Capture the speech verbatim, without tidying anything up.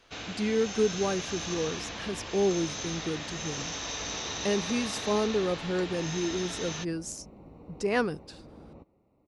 dear good wife of yours has always been good to him, and he's fonder of her than he is of his... Damn it.